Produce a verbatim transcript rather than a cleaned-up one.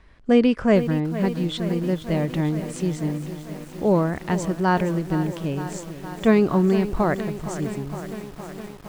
Lady Clavering had usually lived there during the season, or, as had latterly been the case, during only a part of the season.